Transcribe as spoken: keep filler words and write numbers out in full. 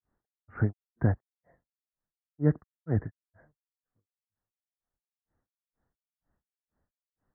Ви так. Як почуваєтеся?